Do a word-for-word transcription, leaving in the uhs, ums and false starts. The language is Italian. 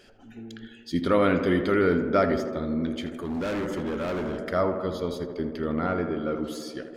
Si trova nel territorio del Dagestan, nel circondario federale del Caucaso settentrionale della Russia.